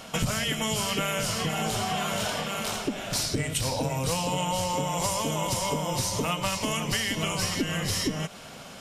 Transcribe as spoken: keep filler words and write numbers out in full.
ميمونة بنت آرام هممون میدونی